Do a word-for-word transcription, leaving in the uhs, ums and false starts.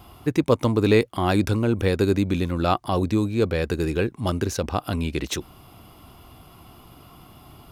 രണ്ടായിരത്തി പത്തൊമ്പതിലെ ആയുധങ്ങൾ ഭേദഗതി ബില്ലിനുള്ള ഔദ്യോഗിക ഭേദഗതികൾ മന്ത്രിസഭ അംഗീകരിച്ചു.